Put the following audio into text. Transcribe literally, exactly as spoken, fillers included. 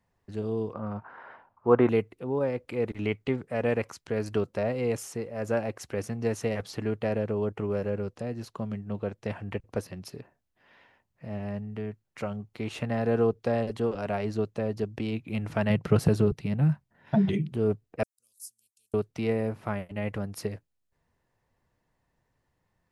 जो अ, वो रिलेट वो एक रिलेटिव एरर एक्सप्रेस्ड होता है एज एज अ एक्सप्रेशन, जैसे absolute error over true error होता है जिसको हम इंटू करते हैं हंड्रेड परसेंट से। एंड ट्रंकेशन एरर होता है जो अराइज होता है जब भी एक इनफाइनाइट प्रोसेस होती है ना, हाँ जी। जो approximate होती है फाइनाइट वन से।